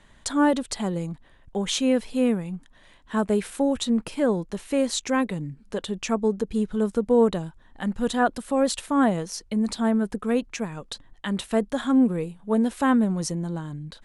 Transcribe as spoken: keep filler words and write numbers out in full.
tired of telling, or she of hearing, how they fought and killed the fierce dragon that had troubled the people of the border, and put out the forest fires in the time of the great drought, and fed the hungry when the famine was in the land.